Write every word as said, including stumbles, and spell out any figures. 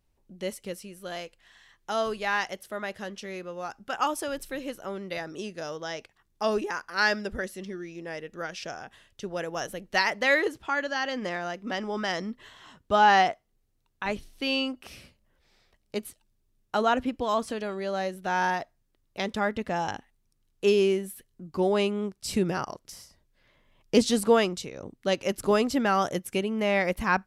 this because he's like, oh yeah, it's for my country, blah blah, but also it's for his own damn ego. Like, oh yeah, I'm the person who reunited Russia to what it was. Like that, there is part of that in there. Like men will men, but I think it's a lot of people also don't realize that Antarctica is going to melt. It's just going to. Like, it's going to melt. It's getting there. It's hap-